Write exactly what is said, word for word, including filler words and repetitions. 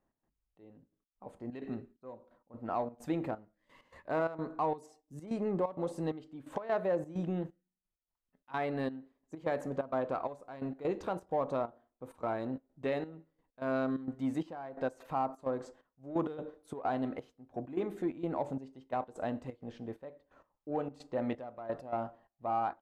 den, auf den Lippen. So, und ein Augenzwinkern. Ähm, aus Siegen, dort musste nämlich die Feuerwehr Siegen einen Sicherheitsmitarbeiter aus einem Geldtransporter befreien, denn ähm, die Sicherheit des Fahrzeugs wurde zu einem echten Problem für ihn. Offensichtlich gab es einen technischen Defekt und der Mitarbeiter war